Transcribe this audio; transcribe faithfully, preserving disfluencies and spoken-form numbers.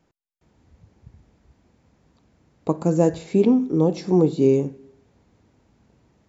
показать фильм ночь в музее